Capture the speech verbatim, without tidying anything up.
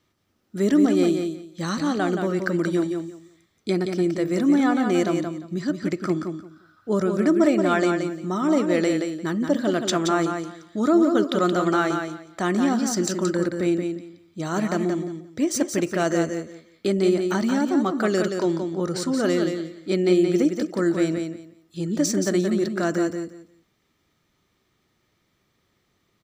வெறுமையை யாரால் அனுபவிக்க முடியும்? எனக்கு இந்த வெறுமையான நேரம் மிக பிடிக்கும். ஒரு விடுமுறை நாளில் மாலை வேளை நண்பர்கள் அற்றவனாய், உறவுகள் துறந்தவனாய் தனியாக சென்று கொண்டிருப்பேன். யாரிடமும் பேச பிடிக்காது. என்னை அறியாத மக்கள் இருக்கும் ஒரு சூழலில் என்னை விதைத்துக் கொள்வேன். எந்த சிந்தனையும் இருக்காது.